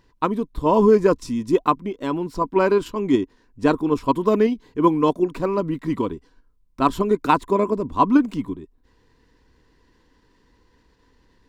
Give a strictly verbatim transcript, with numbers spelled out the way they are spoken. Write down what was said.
আমি তো থ হয়ে যাচ্ছি যে আপনি এমন সাপ্লায়ারের সঙ্গে, যার কোনো সততা নেই এবং নকল খেলনা বিক্রি করে, তার সঙ্গে কাজ করার কথা ভাবলেন কী করে?